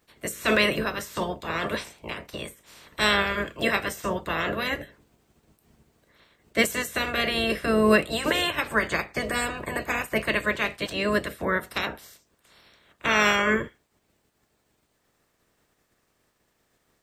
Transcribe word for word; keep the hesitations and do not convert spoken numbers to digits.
This is somebody that you have a soul bond with. Now, keys. Um, you have a soul bond with. This is somebody who you may have rejected them in the past. They could have rejected you with the Four of Cups. Um,